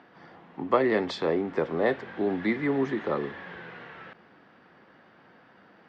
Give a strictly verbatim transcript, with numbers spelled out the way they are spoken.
Va llançar a Internet un vídeo musical.